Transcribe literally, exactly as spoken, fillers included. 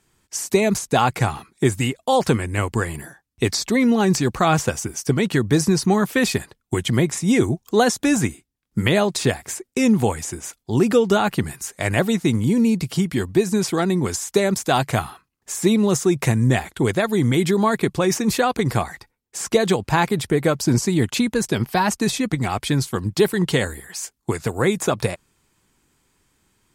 Stamps dot com is the ultimate no-brainer. It streamlines your processes to make your business more efficient, which makes you less busy. Mail checks, invoices, legal documents, and everything you need to keep your business running with Stamps dot com. Seamlessly connect with every major marketplace and shopping cart. Schedule package pickups and see your cheapest and fastest shipping options from different carriers with the rates up to